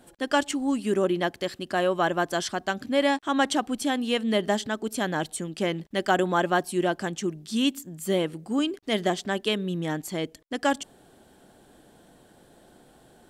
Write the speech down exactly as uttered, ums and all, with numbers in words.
Նկարչուհու յուրօրինակ տեխնիկայով արված աշխատանքները համաչափության և ներդաշնակության արդյունք են։ Նկարում արված յուրաքանչյուր գիծ, ձև, գույն ներդաշնակ է միմյանց հետ։ Նկարչ